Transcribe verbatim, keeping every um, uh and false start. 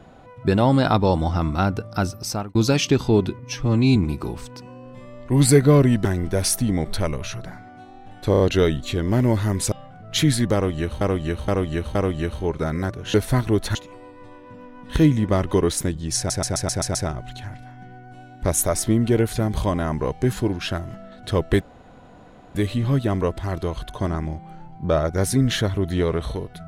به نام ابا محمد از سرگذشت خود چنین می گفت: روزگاری بنگ دستی مبتلا شدم تا جایی که من و همسر چیزی برای برای برای برای خوردن نداشت. به فقر و تشدید خیلی بر گرسنگی صبر کردم. پس تصمیم گرفتم خانه‌ام را بفروشم تا بدهی‌هایم را پرداخت کنم و بعد از این شهر و دیار خود